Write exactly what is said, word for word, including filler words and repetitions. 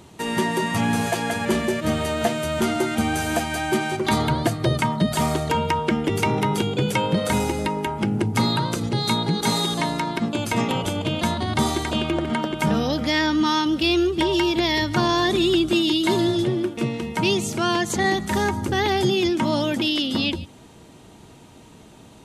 கப்பலில் ஓடி